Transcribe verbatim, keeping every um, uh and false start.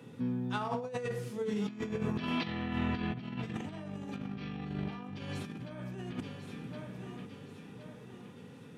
I'll wait for you in heaven. All this perfect, this perfect.